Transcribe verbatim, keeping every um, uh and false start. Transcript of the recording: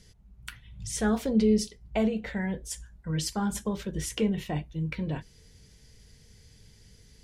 Self-induced eddy currents are responsible for the skin effect in conductors.